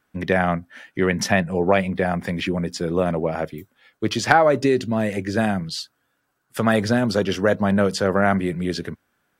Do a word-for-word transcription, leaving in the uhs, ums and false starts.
down your intent or writing down things you wanted to learn or what have you, which is how I did my exams. For my exams, I just read my notes over ambient music and